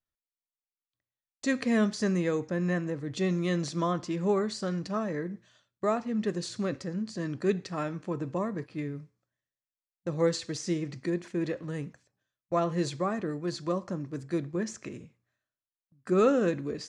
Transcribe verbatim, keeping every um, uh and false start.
Two camps in the open, and the Virginian's Monty horse, untired, brought him to the Swintons in good time for the barbecue. The horse received good food at length, while his rider was welcomed with good whiskey. Good whiskey.